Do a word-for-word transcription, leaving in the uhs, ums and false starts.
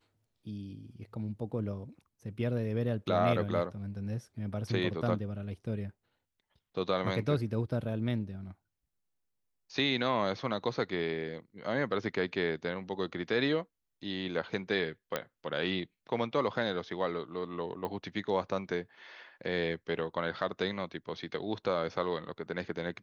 y es como un poco lo... Se pierde de ver al Claro, pionero en claro. esto, ¿me entendés? Que me parece Sí, total, importante para la historia. Más que todo totalmente. si te gusta realmente o no. Sí, no, es una cosa que a mí me parece que hay que tener un poco de criterio y la gente, pues, por ahí, como en todos los géneros, igual lo, lo, lo- lo justifico bastante, eh, pero con el hard techno, tipo, si te gusta, es algo en lo que tenés que tener